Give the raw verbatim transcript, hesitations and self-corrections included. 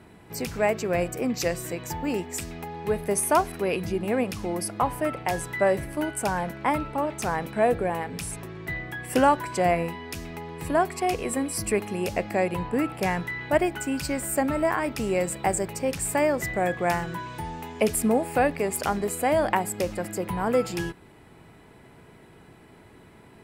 to graduate in just six weeks, with the software engineering course offered as both full-time and part-time programs. FlocJ. FlocJ isn't strictly a coding bootcamp, but it teaches similar ideas as a tech sales program. It's more focused on the sale aspect of technology